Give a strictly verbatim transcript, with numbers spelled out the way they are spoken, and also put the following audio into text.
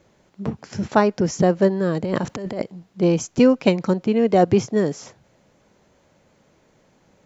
book five to seven lah then after that they still can continue their business